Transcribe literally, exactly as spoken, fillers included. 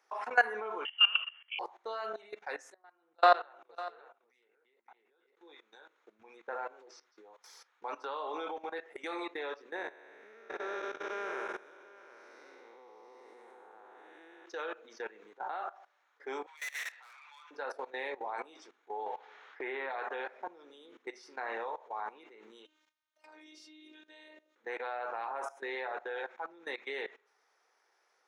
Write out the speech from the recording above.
하나님을 볼 때 어떠한 일이 발생하는가라는 것을 우리에게 알려주고 있는 본문이다라는 것이지요. 먼저 오늘 본문의 배경이 되어지는 일 절, 이 절입니다. 그 후에 당몬 자손의 왕이 죽고 그의 아들 하눈이 대신하여 왕이 되니 다윗이 이르되 내가 나하스의 아들 하눈에게